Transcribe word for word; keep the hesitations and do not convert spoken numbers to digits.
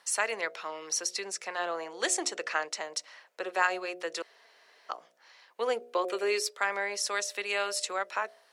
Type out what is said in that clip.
citing their poems so students can not only listen to the content, but evaluate the... We'll link both of these primary source videos to our podcast.